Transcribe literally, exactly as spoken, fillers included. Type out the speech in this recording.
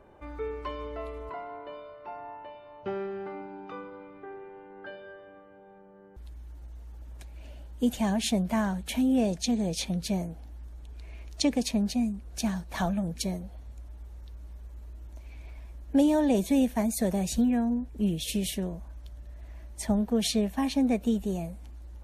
一条省道穿越这个城镇，这个城镇叫桃陇镇。没有累赘繁琐的形容与叙述，从故事发生的地点